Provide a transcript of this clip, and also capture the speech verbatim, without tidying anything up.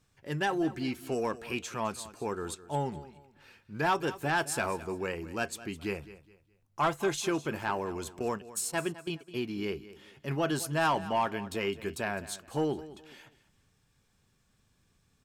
And that will be for Patreon supporters only. Now that that's out of the way, let's begin. Arthur Schopenhauer was born in seventeen eighty-eight in what is now modern-day Gdansk, Poland.